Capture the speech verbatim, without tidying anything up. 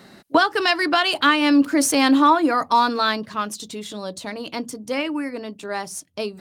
Welcome, everybody. I am KrisAnne Hall, your online constitutional attorney, and today we're going to address a